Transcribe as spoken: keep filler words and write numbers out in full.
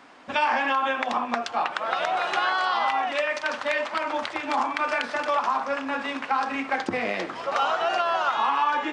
का है नाम मोहम्मद का। आज एक स्टेज पर मुफ्ती मोहम्मद अरशद और हाफिज नजीम कादरी इकट्ठे हैं।